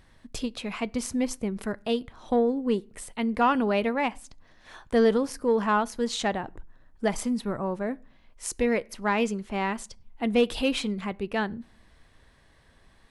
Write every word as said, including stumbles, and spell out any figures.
The teacher had dismissed them for eight whole weeks and gone away to rest. The little schoolhouse was shut up. Lessons were over, spirits rising fast, and vacation had begun.